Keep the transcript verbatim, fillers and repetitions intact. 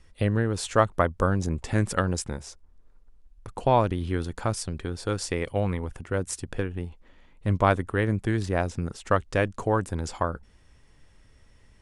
Amory was struck by Burns' intense earnestness, the quality he was accustomed to associate only with the dread stupidity, and by the great enthusiasm that struck dead chords in his heart.